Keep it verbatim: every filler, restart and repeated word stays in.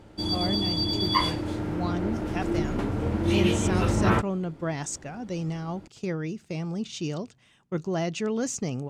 R ninety-two point one F M in South Central Nebraska. They now carry Family Shield. We're glad you're listening.